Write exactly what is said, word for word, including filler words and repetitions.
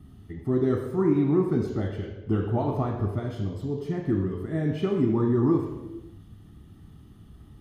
For their free roof inspection. Their qualified professionals will check your roof and show you where your roof